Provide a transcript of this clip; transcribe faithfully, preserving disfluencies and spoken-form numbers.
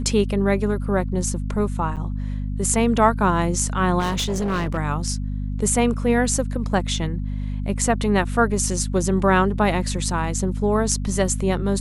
teak and regular correctness of profile, the same dark eyes, eyelashes, and eyebrows, the same clearness of complexion, excepting that Fergus's was embrowned by exercise and Flora's possessed the utmost